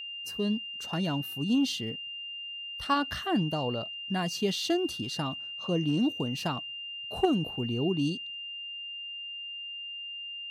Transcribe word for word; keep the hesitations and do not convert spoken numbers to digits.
村传扬福音时，他看到了那些身体上和灵魂上困苦流离、